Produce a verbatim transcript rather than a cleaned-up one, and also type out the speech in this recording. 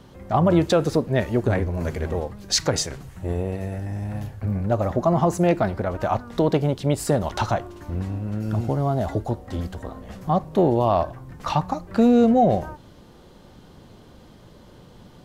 あんまり言っちゃうとそ、ね、良くないと思うんだけれど、しっかりしてる。へー、うん、だから他のハウスメーカーに比べて圧倒的に気密性能は高い。うーん、これはね誇っていいとこだね。あとは価格も